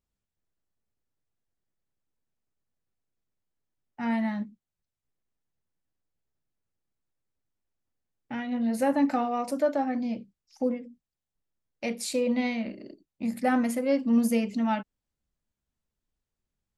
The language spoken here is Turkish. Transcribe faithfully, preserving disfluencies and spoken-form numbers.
Aynen. Aynen öyle. Zaten kahvaltıda da hani full et şeyine yüklenmese bile bunun zeytini var.